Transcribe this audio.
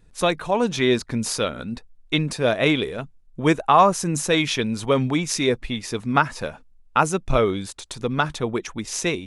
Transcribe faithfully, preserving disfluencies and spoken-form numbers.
Psychology is concerned, inter alia, with our sensations when we see a piece of matter, as opposed to the matter which we see.